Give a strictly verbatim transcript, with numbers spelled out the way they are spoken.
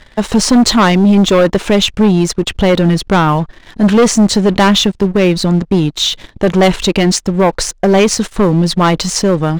For some time he enjoyed the fresh breeze which played on his brow, and listened to the dash of the waves on the beach, that left against the rocks a lace of foam as white as silver.